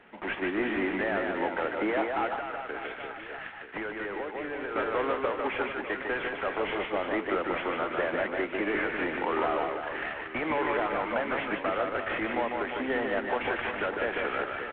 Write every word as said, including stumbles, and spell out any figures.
που στηρίζει η Νέα Δημοκρατία αντάρτες. Διότι εγώ, κύριε Λεβερτόλα, το ακούσατε και χθες καθώς ήσασταν δίπλα μου στον Αντένα και κύριε Χατζηνικολάου. Είμαι οργανωμένος στην παράταξή μου από το χίλια εννιακόσια εξήντα τέσσερα.